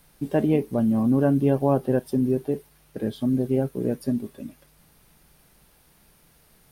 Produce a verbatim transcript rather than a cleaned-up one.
Agintariek baino onura handiagoa ateratzen diote presondegia kudeatzen dutenek.